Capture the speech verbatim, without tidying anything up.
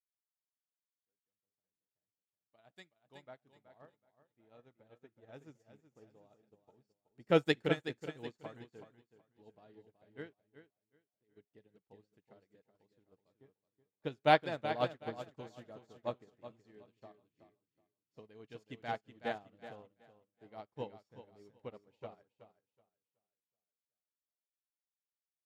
But I think going back to Demar, the other benefit he has is he plays a lot in the post. Because they couldn't, they couldn't, it was harder to blow by your defender. They would get in the post to try to get closer to the bucket. Because back then, the logic was the closer you got to the bucket, the easier the shot would be. So they would just keep backing down until they got close, and they would put up a shot.